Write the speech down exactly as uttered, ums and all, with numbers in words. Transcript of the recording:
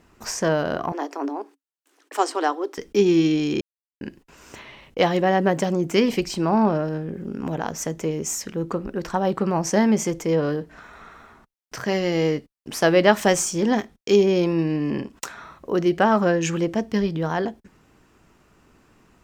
Heu, en attendant, enfin sur la route et mmh et arrivée à la maternité, effectivement, heu, voilà, c'était c le com le travail commençait, mais c'était, heu, très ça avait l'air facile et mmh, au départ, heu, je voulais pas de péridurale